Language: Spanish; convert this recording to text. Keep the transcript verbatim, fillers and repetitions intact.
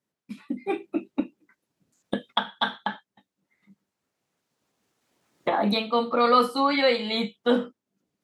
Cada quien compró lo suyo y listo.